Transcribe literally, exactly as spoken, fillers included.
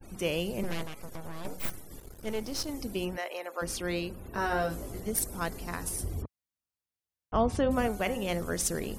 day in my neck of the woods. In addition to being the anniversary of this podcast, also my wedding anniversary.